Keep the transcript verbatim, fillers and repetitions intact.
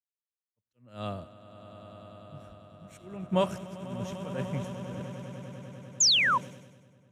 Äh, Schulung gemacht,